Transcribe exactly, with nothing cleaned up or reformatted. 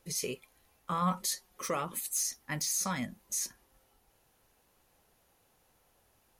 art, crafts and science.